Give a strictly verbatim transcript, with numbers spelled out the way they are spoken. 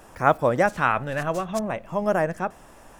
ครับขออนุญาตถามหน่อยนะครับว่าห้องไหนห้องอะไรนะครับ